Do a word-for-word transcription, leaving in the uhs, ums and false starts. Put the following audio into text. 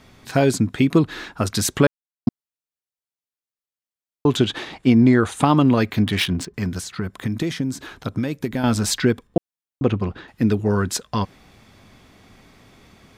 thousand people as displaced resulted in near famine-like conditions in the Strip, conditions that make the Gaza Strip uninhabitable, in the words of